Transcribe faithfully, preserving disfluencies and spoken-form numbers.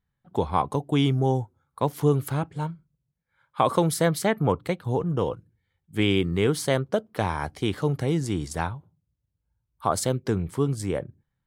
của họ có quy mô, có phương pháp lắm. Họ không xem xét một cách hỗn độn, vì nếu xem tất cả thì không thấy gì giáo. Họ xem từng phương diện,